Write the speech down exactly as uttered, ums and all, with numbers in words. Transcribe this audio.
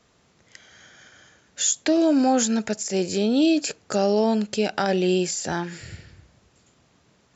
что можно подсоединить к колонке алиса